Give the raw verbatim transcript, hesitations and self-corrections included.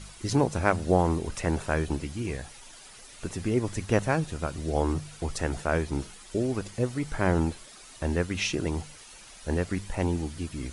is not to have one or ten thousand a year, but to be able to get out of that one or ten thousand all that every pound and every shilling and every penny will give you.